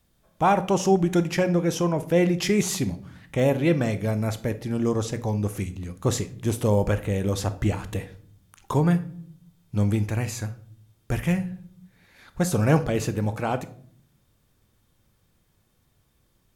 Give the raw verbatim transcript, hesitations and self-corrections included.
Parto subito dicendo che sono felicissimo che Harry e Meghan aspettino il loro secondo figlio. Così, giusto perché lo sappiate. Come? Non vi interessa? Perché? Questo non è un paese democratico.